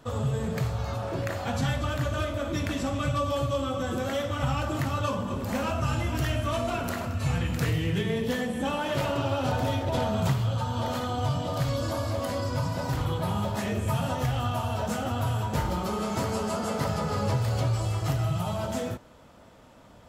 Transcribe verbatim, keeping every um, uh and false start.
अच्छा एक बात बताओ, इकतीस दिसंबर को कौन कौन आता है? जरा एक बार हाथ उठा लो, जरा ताली बजाए जोरदार। अरे तेरे जैसा यार ऐसा